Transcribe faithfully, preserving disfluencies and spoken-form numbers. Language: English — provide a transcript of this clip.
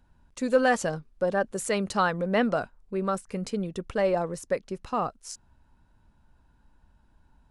To the letter, but at the same time, remember, we must continue to play our respective parts.